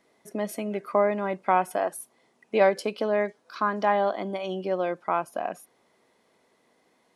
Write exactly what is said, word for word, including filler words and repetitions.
is missing the coronoid process, the articular, condyle, and the angular process.